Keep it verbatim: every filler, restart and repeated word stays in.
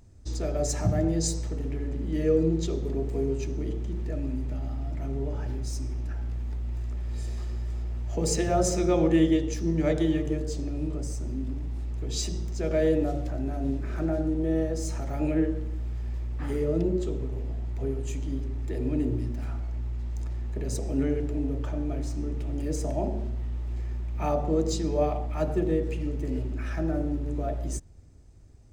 십자가 사랑의 스토리를 예언적으로 보여주고 있기 때문이다 라고 하였습니다. 호세아서가 우리에게 중요하게 여겨지는 것은 그 십자가에 나타난 하나님의 사랑을 예언적으로 보여주기 때문입니다. 그래서 오늘 봉독한 말씀을 통해서 아버지와 아들에 비유되는 하나님과